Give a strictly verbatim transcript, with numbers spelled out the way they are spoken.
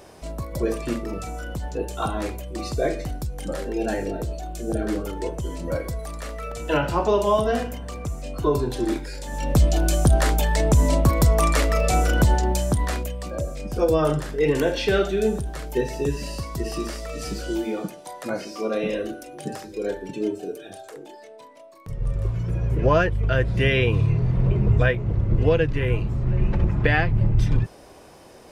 with people that I respect, right, and that I like, and that I want to work with. Right. And on top of all that, close in two weeks. So um, in a nutshell, dude, this is this is this is who we are. Nice. This is what I am. This is what I've been doing for the past four weeks. What a day! Like, what a day! Back to